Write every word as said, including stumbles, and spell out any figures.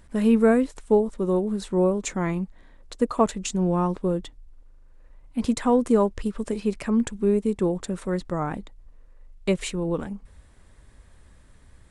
for he rode forth with all his royal train to the cottage in the wild wood. And he told the old people that he had come to woo their daughter for his bride, if she were willing.